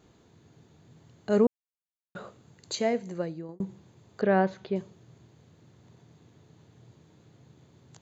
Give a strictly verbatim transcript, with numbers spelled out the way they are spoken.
руки вверх, чай вдвоем, краски